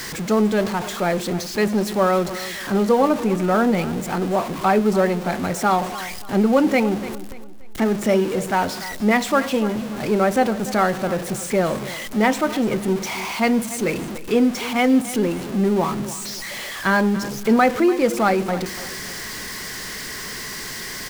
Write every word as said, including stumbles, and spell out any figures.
redundant, had to go out into the business world, and it was all of these learnings and what I was learning about myself. And the one thing I would say is that networking, you know, I said at the start that it's a skill. Networking is intensely, intensely nuanced. And in my previous life, I did